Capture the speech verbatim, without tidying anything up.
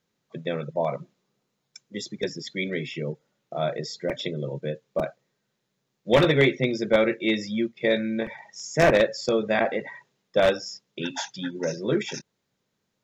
but down at the bottom, just because the screen ratio uh, is stretching a little bit. But one of the great things about it is you can set it so that it does H D resolution.